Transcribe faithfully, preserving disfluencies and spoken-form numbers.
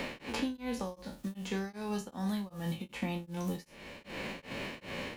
eighteen years old, Majuro was the only woman who trained in elusive.